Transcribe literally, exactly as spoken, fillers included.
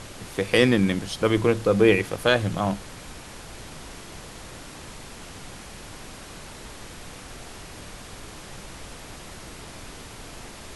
في حين ان مش ده بيكون الطبيعي. ففاهم اه